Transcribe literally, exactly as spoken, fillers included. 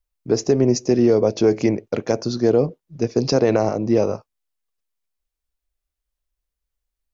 Beste ministerio batzuekin erkatuz gero, defentsarena handia da.